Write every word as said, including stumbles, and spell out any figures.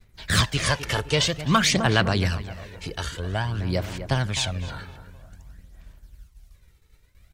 חתיכת קרקשת, מה שעלה ביד. היא אכלה ויפתה ושמנה.